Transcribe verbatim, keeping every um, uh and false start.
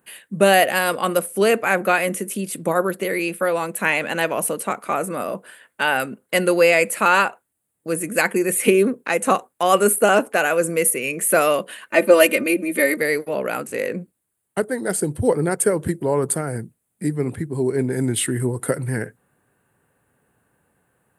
But, um, on the flip, I've gotten to teach barber theory for a long time, and I've also taught Cosmo. Um, and the way I taught was exactly the same. I taught all the stuff that I was missing, so I feel like it made me very, very well-rounded. I think that's important, and I tell people all the time, even the people who are in the industry who are cutting hair